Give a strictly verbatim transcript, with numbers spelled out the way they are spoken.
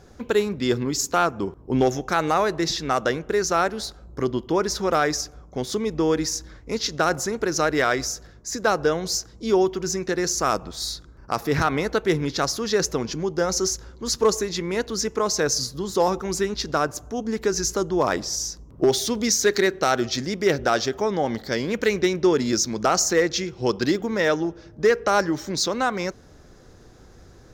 Empreender no Estado. O novo canal é destinado a empresários, produtores rurais, consumidores, entidades empresariais, cidadãos e outros interessados. A ferramenta permite a sugestão de mudanças nos procedimentos e processos dos órgãos e entidades públicas estaduais. O subsecretário de Liberdade Econômica e Empreendedorismo da sede, Rodrigo Melo, detalha o funcionamento